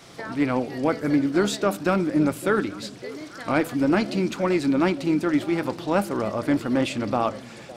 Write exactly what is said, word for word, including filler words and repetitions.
You know, what, I mean, there's stuff done in the thirties. All right, from the nineteen twenties and the nineteen thirties, we have a plethora of information about